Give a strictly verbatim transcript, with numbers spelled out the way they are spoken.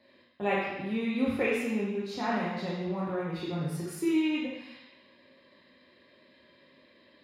Like you you facing a new challenge and you're wondering if you're going to succeed.